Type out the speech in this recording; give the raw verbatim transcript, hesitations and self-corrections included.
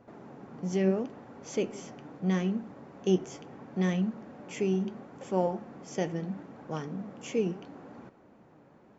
Zero six nine eight nine three four seven one three